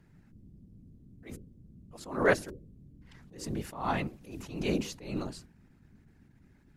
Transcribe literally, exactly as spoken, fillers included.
Also on a rest. This would be fine. eighteen gauge stainless.